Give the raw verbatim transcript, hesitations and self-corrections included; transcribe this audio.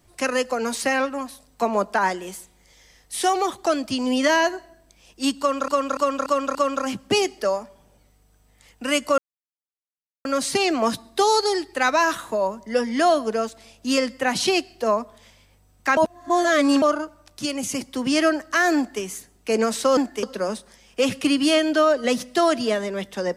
que reconocernos como tales. Somos continuidad y con, con, con, con, con respeto reconocemos todo el trabajo, los logros y el trayecto por quienes estuvieron antes que nosotros escribiendo la historia de nuestro departamento.